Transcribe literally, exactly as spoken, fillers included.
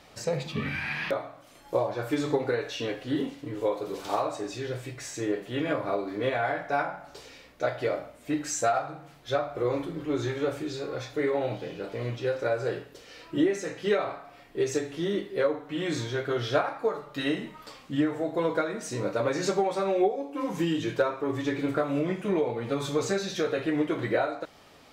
Certinho. Ó, já fiz o concretinho aqui em volta do ralo, vocês viram, já fixei aqui, né, o ralo linear, tá? Tá aqui, ó, fixado, já pronto, inclusive já fiz, acho que foi ontem, já tem um dia atrás aí. E esse aqui, ó, esse aqui é o piso, já que eu já cortei e eu vou colocar lá em cima, tá? Mas isso eu vou mostrar num outro vídeo, tá? Para o vídeo aqui não ficar muito longo. Então, se você assistiu até aqui, muito obrigado, tá?